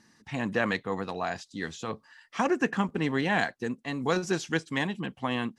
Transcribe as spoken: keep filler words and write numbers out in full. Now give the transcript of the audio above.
pandemic over the last year. So how did the company react? And, and was this risk management plan